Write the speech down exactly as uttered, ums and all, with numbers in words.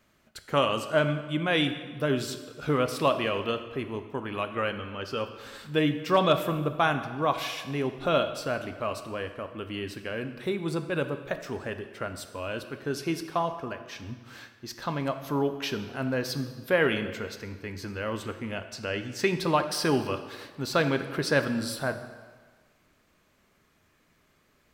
to cars. Um, you may, those who are slightly older, people probably like Graham and myself, the drummer from the band Rush, Neil Peart, sadly passed away a couple of years ago, and he was a bit of a petrol head, it transpires, because his car collection is coming up for auction, and there's some very interesting things in there I was looking at today. He seemed to like silver, in the same way that Chris Evans had